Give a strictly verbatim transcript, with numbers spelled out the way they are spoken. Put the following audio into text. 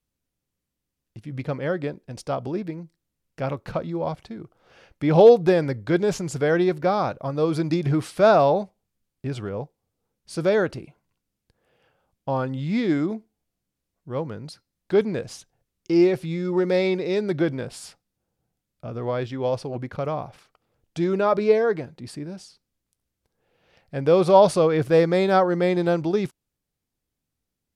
If you become arrogant and stop believing, God will cut you off too. Behold then the goodness and severity of God on those indeed who fell, Israel, severity. On you, Romans, goodness, if you remain in the goodness. Otherwise you also will be cut off. Do not be arrogant. Do you see this? And those also, if they may not remain in unbelief,